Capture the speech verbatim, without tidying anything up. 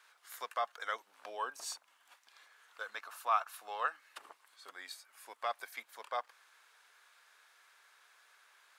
flip up and out boards that make a flat floor. So these flip up, the feet flip up.